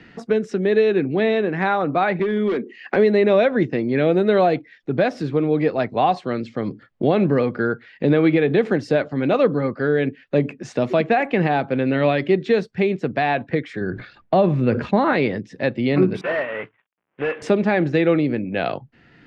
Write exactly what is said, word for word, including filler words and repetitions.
it's been submitted and when and how and by who. And I mean, they know everything, you know, and then they're like, the best is when we'll get like loss runs from one broker and then we get a different set from another broker and like stuff like that can happen. And they're like, it just paints a bad picture of the client at the end of the day that sometimes they don't even know.